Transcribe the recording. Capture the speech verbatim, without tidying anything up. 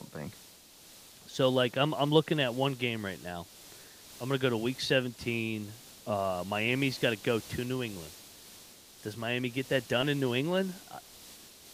think. So, like, I'm I'm looking at one game right now. I'm going to go to Week seventeen. Uh, Miami's got to go to New England. Does Miami get that done in New England?